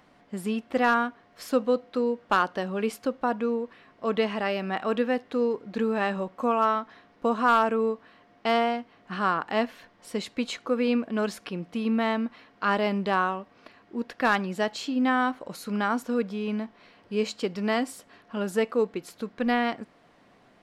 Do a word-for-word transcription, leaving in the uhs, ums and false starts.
Zítra v sobotu pátého listopadu odehrajeme odvetu druhého kola poháru E H F se špičkovým norským týmem Arendal. Utkání začíná v osmnáct hodin. Ještě dnes lze koupit vstupné